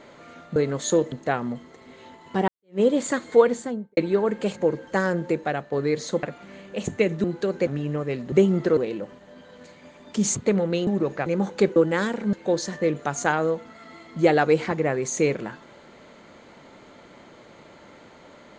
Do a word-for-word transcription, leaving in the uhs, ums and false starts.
de nosotros para tener esa fuerza interior que es importante para poder soportar este duro camino del dentro del duelo. Quizá este momento tenemos que perdonar cosas del pasado y a la vez agradecerla.